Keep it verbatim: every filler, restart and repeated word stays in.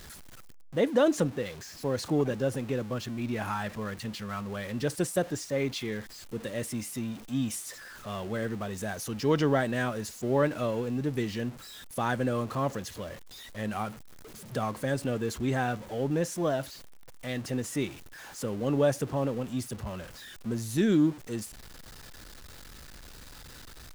they've done some things for a school that doesn't get a bunch of media hype or attention around the way. And just to set the stage here with the S E C East, uh, where everybody's at. So Georgia right now is four and oh in the division, five and oh in conference play. And our dog fans know this. We have Ole Miss left and Tennessee. So one West opponent, one East opponent. Mizzou is